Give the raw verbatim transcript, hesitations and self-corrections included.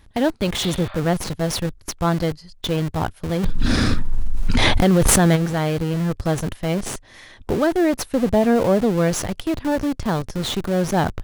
I don't think she's like the rest of us, responded Jane thoughtfully, and with some anxiety in her pleasant face. But whether it's for the better or the worse, I can't hardly tell till she grows up.